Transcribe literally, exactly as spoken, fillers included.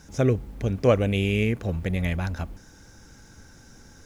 สรุปผลตรวจวันนี้ผมเป็นยังไงบ้างครับ